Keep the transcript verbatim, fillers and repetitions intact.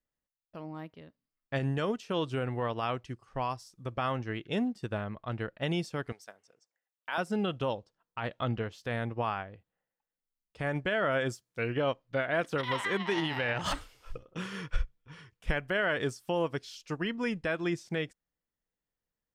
Don't like it. And no children were allowed to cross the boundary into them under any circumstances. As an adult, I understand why. Canberra is... There you go. The answer was in the email. Canberra is full of extremely deadly snakes.